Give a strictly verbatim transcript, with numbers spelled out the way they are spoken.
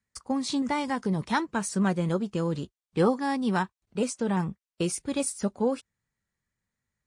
スコンシン大学のキャンパスまで伸びており、両側にはレストラン、エスプレッソコーヒー